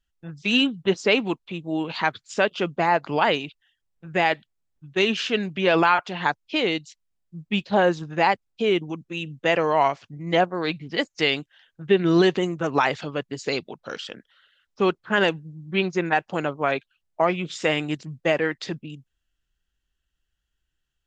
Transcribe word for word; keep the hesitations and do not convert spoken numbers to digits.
these disabled people have such a bad life that they shouldn't be allowed to have kids because that kid would be better off never existing than living the life of a disabled person. So it kind of brings in that point of like, are you saying it's better to be